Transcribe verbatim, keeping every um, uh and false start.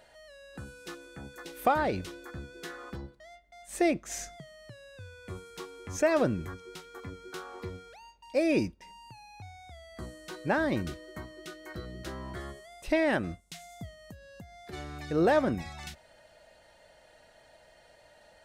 five, six, seven, eight, nine, ten, eleven.